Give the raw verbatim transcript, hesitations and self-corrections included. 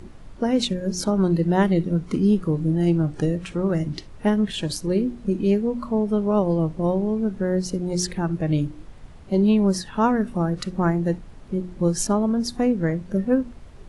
Pleasure someone demanded of the eagle the name of the truant. Anxiously, the eagle called the roll of all the birds in his company, and he was horrified to find that it was Solomon's favorite, the hoop.